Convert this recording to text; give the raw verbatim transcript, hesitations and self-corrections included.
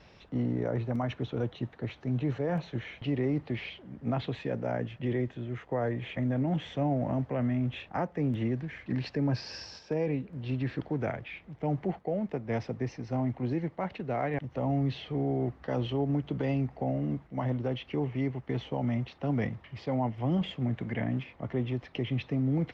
e as demais pessoas atípicas têm diversos direitos na sociedade, direitos os quais ainda não são amplamente atendidos, eles têm uma série de dificuldades. Então, por conta dessa decisão, inclusive partidária, então isso casou muito bem com uma realidade que eu vivo pessoalmente também. Isso é um avanço muito grande. Eu acredito que a gente tem muito